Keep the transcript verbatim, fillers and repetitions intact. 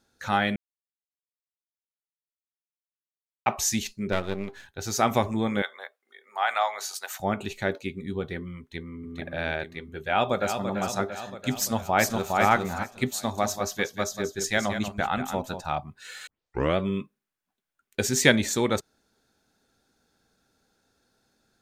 keine Absichten darin. Das ist einfach nur eine, eine in meinen Augen ist es eine Freundlichkeit gegenüber dem, dem, dem, äh, dem Bewerber, dass man nochmal sagt, gibt es noch weitere Fragen, gibt es noch was, was wir, was wir bisher noch nicht beantwortet haben. Ähm, es ist ja nicht so, dass